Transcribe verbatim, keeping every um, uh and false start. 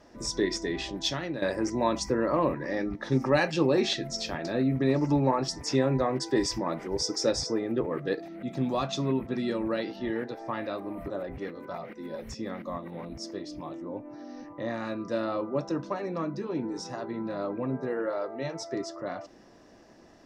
the space station, China has launched their own, and congratulations, China, you've been able to launch the Tiangong space module successfully into orbit. You can watch a little video right here to find out a little bit that I give about the uh, Tiangong one space module. And uh, what they're planning on doing is having uh, one of their uh, manned spacecraft